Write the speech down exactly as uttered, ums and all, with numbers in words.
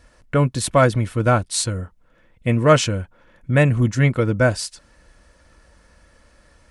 Don't despise me for that, sir. In Russia, men who drink are the best.